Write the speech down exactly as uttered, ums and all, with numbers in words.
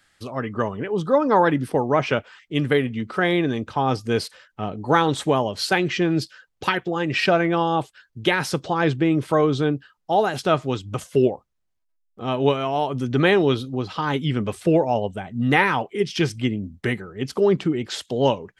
was already growing. And it was growing already before Russia invaded Ukraine and then caused this uh, groundswell of sanctions, pipelines shutting off, gas supplies being frozen. All that stuff was before. Uh, well, all, the demand was was high even before all of that. Now it's just getting bigger. It's going to explode.